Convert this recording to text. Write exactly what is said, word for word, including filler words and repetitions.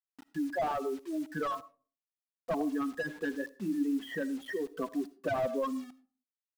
Mentünk álló útra, ahogyan tetted ezt Illéssel is ott a pusztában.